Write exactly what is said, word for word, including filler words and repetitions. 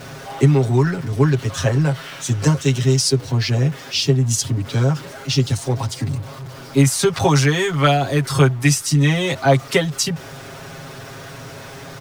Et mon rôle, le rôle de Petrel, c'est d'intégrer ce projet chez les distributeurs et chez Carrefour en particulier. Et ce projet va être destiné à quel type